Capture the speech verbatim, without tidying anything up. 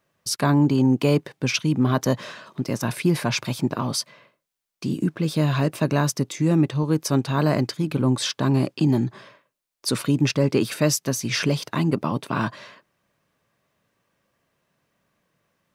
Ausgang, den Gabe beschrieben hatte, und er sah vielversprechend aus. Die übliche halbverglaste Tür mit horizontaler Entriegelungsstange innen. Zufrieden stellte ich fest, dass sie schlecht eingebaut war.